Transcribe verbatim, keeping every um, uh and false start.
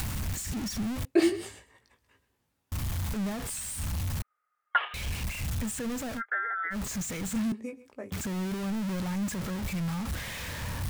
Excuse me. That's... As soon as I wanted to say something, like, so the one of the lines of it came out,